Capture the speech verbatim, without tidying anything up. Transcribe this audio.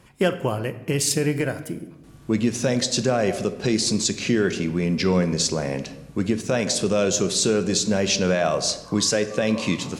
e al quale essere grati. We give thanks today for the peace and security we enjoy in this land. We give thanks for those who have served this nation of ours. We say thank you to the